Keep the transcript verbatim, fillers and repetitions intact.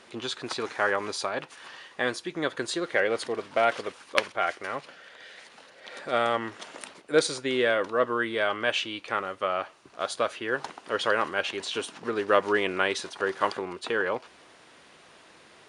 You can just conceal carry on this side. And speaking of conceal carry, let's go to the back of the, of the pack now. Um, this is the uh, rubbery, uh, meshy kind of uh, uh, stuff here. Or sorry, not meshy, it's just really rubbery and nice. It's very comfortable material.